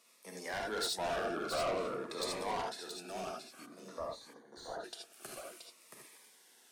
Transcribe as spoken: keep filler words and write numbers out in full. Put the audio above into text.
in the address bar of your browser does not, does not mean the site.